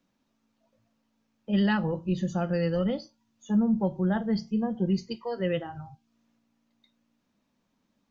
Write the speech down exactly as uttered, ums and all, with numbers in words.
El lago y sus alrededores son un popular destino turístico de verano.